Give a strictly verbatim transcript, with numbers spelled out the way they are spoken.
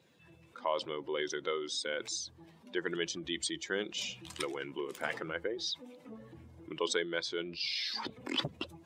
Cosmo Blazer, those sets. Different Dimension Deep Sea Trench. The wind blew a pack in my face. Dulce Message.